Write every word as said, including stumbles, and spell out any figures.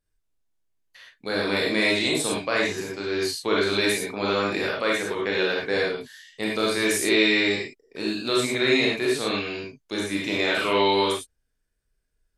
Bueno, Me- Medellín son países, entonces por eso le dicen como la bandeja paisa, porque allá la crearon. Entonces, eh, el- los ingredientes son, pues, sí, tiene arroz,